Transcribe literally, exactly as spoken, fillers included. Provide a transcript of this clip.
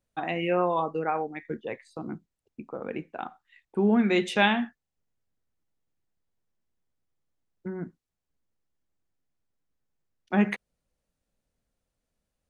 Eh, io adoravo Michael Jackson, ti dico la verità. Tu invece? Mm. Ecco.